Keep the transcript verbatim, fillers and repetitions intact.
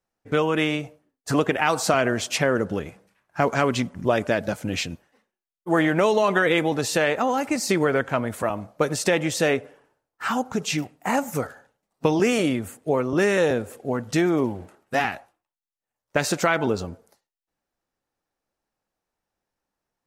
ability to look at outsiders charitably. How, how would you like that definition? Where you're no longer able to say, oh, I can see where they're coming from. But instead you say, how could you ever believe or live or do that? That's the tribalism.